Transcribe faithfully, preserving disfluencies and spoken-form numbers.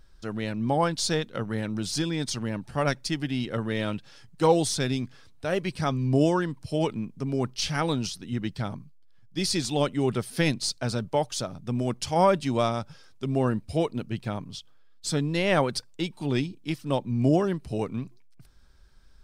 around mindset, around resilience, around productivity, around goal setting, they become more important the more challenged that you become. This is like your defense as a boxer. The more tired you are, the more important it becomes. So now it's equally, if not more important,